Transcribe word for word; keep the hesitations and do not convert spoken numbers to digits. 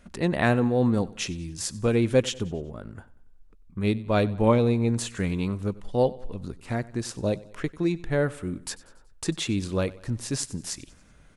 An animal milk cheese, but a vegetable one, made by boiling and straining the pulp of the cactus-like prickly pear fruit to cheese-like consistency.